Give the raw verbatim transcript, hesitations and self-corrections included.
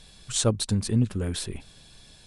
substance in it loosely.